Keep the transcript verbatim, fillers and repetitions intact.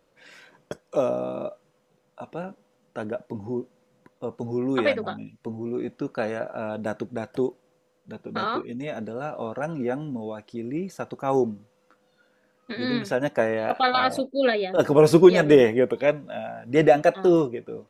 uh, apa tagak penghulu, uh, penghulu Apa ya itu, Kak? namanya. Penghulu itu kayak uh, datuk-datuk. Datuk-datuk Heeh. ini adalah orang yang mewakili satu kaum. Jadi Mm-mm. misalnya kayak Kepala uh, suku lah ya. eh, kepala Iya, sukunya benar. deh gitu kan, uh, dia diangkat Oh. tuh gitu.